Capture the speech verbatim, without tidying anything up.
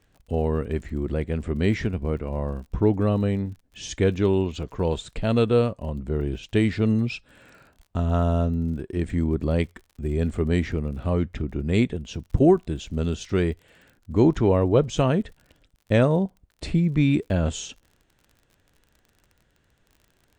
or if you would like information about our programming schedules across Canada on various stations, and if you would like the information on how to donate and support this ministry, go to our website, L T B S